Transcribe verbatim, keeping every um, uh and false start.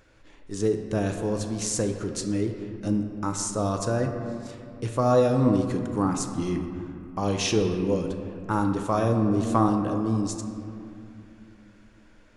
Is it therefore to be sacred to me, an Astarte? If I only could grasp you, I surely would, and if I only find a means to